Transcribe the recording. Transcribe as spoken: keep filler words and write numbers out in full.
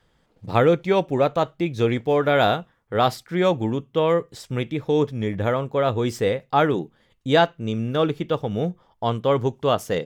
ভাৰতীয় পুৰাতাত্ত্বিক জৰীপৰ দ্বাৰা ৰাষ্ট্ৰীয় গুৰুত্বৰ স্মৃতিসৌধ নিৰ্ধাৰণ কৰা হৈছে আৰু ইয়াত নিম্নলিখিতসমূহ অন্তৰ্ভুক্ত আছে: